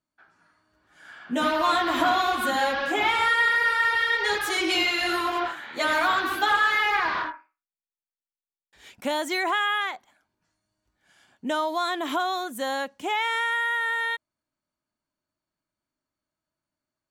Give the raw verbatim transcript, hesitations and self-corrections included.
No one holds a candle to you. You're on fire, 'cause you're hot. No one holds a candle.